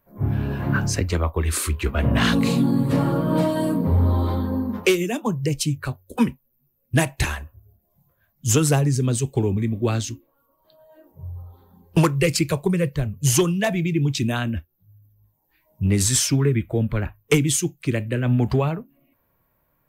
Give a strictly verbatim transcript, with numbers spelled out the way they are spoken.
sajja bakole effujjo bannange. Era mu ddakiika kumi na ttaano zo zaali zimaze okukola omulimu gwazo. Mu ddakiika kumi na ttaano zonna bibiri mu kinaana ne zisuula ebikompola ebisukkira ddala mu mutwalo